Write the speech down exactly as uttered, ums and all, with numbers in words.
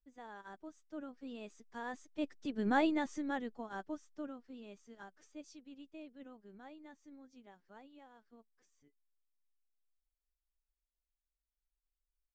ザ・アポストロフィエス・パースペクティブ・マイナス・マルコ・アポストロフィエス・アクセシビリティ・ブログ・マイナス・モジラ・ファイアーフォックス